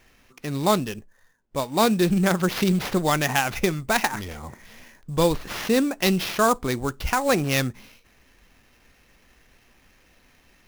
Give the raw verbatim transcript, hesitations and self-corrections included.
in London, but London never seems to want to have him back. Yeah. Both Sim and Sharpley were telling him